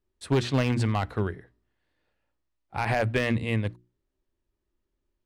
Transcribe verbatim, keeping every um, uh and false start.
switch lanes in my career. I have been in the